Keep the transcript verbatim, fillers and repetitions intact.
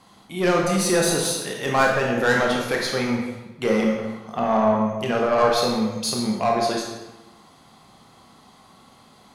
You know, D C S is, in my opinion, very much a fixed wing game. Um, you know, there are some, some obviously